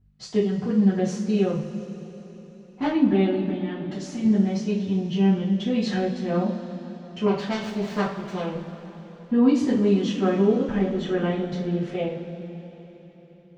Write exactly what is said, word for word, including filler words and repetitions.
stood and put in the Bastille. Having barely been able to send a message in German to his hotel to a faithful secretary, who instantly destroyed all the papers relating to the affair.